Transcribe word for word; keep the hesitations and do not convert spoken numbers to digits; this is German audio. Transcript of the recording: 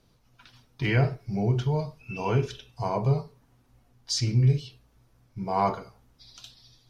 Der Motor läuft aber ziemlich mager.